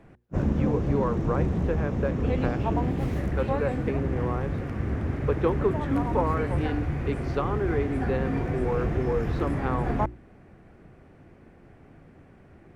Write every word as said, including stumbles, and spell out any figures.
You, you are right to have that compassion because of that pain in their lives, but don't go too far in exonerating them or, or somehow